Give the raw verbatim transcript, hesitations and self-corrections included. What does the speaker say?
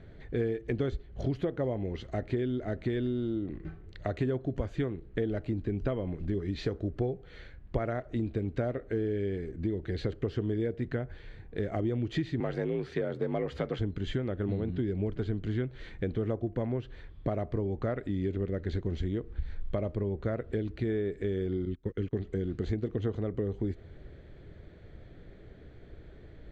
Eh, entonces, justo acabamos aquel, aquel, aquella ocupación en la que intentábamos, digo, y se ocupó para intentar, eh, digo, que esa explosión mediática, eh, había muchísimas denuncias de malos tratos en prisión en aquel momento y de muertes en prisión, entonces la ocupamos para provocar, y es verdad que se consiguió, para provocar el que el, el, el presidente del Consejo General del Poder Judicial